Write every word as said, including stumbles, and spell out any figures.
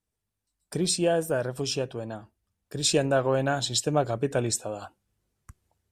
Krisia ez da errefuxiatuena, krisian dagoena sistema kapitalista da.